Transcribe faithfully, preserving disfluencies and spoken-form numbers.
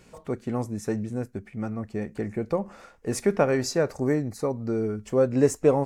Toi qui lances des side business depuis maintenant quelques temps, est-ce que tu as réussi à trouver une sorte de, tu vois, de l'espérance